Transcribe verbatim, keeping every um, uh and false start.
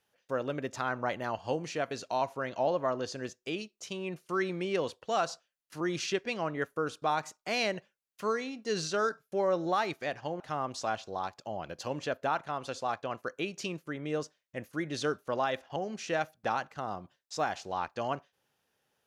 For a limited time right now, Home Chef is offering all of our listeners eighteen free meals, plus free shipping on your first box and free dessert for life at home.com slash locked on. That's homechef.com slash locked on for eighteen free meals and free dessert for life. Homechef.com slash locked on.